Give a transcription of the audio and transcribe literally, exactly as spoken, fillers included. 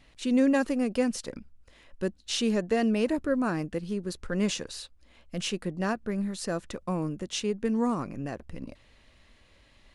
She knew nothing against him, but she had then made up her mind that he was pernicious, and she could not bring herself to own that she had been wrong in that opinion.